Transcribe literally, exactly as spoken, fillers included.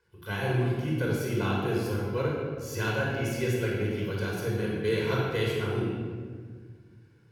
غیر ملکی ترسیلات زر پر زیادہ ٹی سی ایس لگنے کی وجہ سے میں بے حد طیش میں ہوں۔